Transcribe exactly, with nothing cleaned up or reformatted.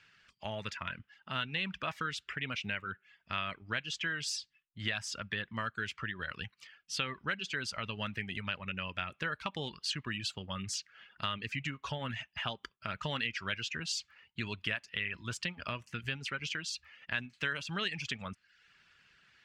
all the time. Uh, named buffers, pretty much never. Uh, registers, yes, a bit. Markers, pretty rarely. So registers are the one thing that you might want to know about. There are a couple super useful ones. Um, if you do colon help uh, colon H registers, you will get a listing of the V I M's registers, and there are some really interesting ones.